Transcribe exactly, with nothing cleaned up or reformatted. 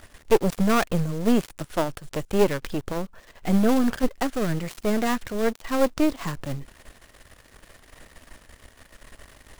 It was not in the least the fault of the theater people, and no one could ever understand afterwards how it did happen.